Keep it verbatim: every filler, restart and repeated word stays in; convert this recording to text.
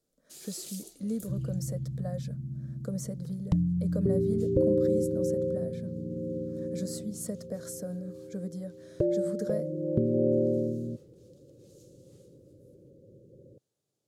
Je suis libre comme cette plage, comme cette ville, et comme la ville comprise dans cette plage. Je suis cette personne, je veux dire, je voudrais...